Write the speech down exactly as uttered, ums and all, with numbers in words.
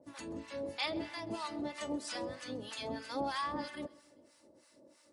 Enda gång med rosen, ingen och aldrig.